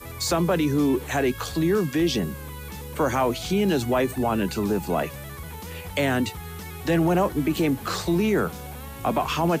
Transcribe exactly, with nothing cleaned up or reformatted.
somebody who had a clear vision for how he and his wife wanted to live life, and then went out and became clear about how much